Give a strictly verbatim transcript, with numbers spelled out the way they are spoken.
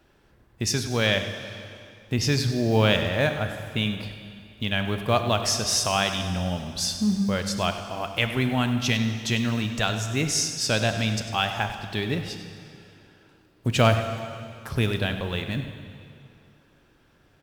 This is where, this is where I think, you know, we've got like society norms mm-hmm. where it's like, oh, everyone gen- generally does this, so that means I have to do this, which I clearly don't believe in.